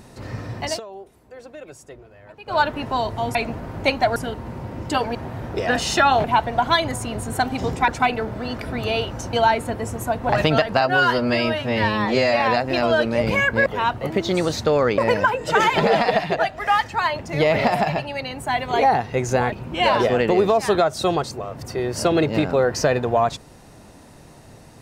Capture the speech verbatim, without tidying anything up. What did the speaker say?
And so there's a bit of a stigma there. I think a lot of people also think that we're so don't read yeah. the show. What happened behind the scenes, and some people try trying to recreate, realize that this is like what I think that, that was the main thing. That. Yeah, yeah, I think that was like, the main. Yeah. We're pitching you a story. Yeah. In my childhood, like we're not trying to. Yeah. We're just giving you an insight of like. Yeah, exactly. Yeah, that's yeah. what it but is. We've also yeah. got so much love too. So many yeah. people are excited to watch.